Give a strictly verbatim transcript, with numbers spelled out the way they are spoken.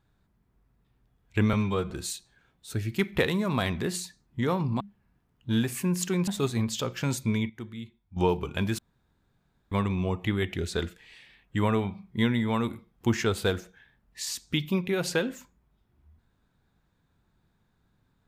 Remember this. So if you keep telling your mind this, your mind listens to instructions. Those instructions need to be verbal, and this you want to motivate yourself. You want to, you know, you want to push yourself. Speaking to yourself